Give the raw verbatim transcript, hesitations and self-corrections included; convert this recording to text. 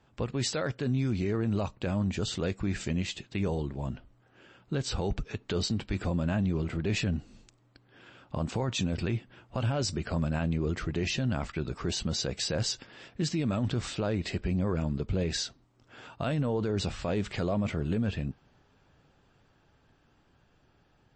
But we start the new year in lockdown just like we finished the old one. Let's hope it doesn't become an annual tradition. Unfortunately, what has become an annual tradition after the Christmas excess is the amount of fly tipping around the place. I know there's a five kilometre limit in